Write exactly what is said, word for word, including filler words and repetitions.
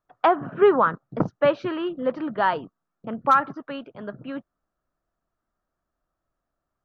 Everyone, especially little guys, can participate in the future.